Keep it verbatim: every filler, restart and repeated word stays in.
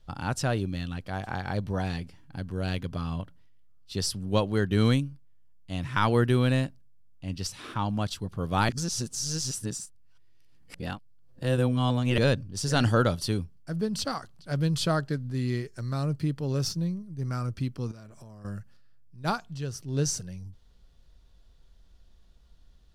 I'll tell you, man, like I, I, I brag. I brag about just what we're doing and how we're doing it and just how much we're providing. This is this, this, this. Yeah. They're all along good. This is unheard of, too. I've been shocked. I've been shocked at the amount of people listening, the amount of people that are not just listening,